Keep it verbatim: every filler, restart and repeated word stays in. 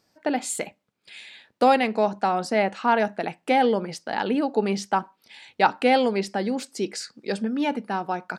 harjoittele se. Toinen kohta on se, että harjoittele kellumista ja liukumista. Ja kellumista just siksi, jos me mietitään vaikka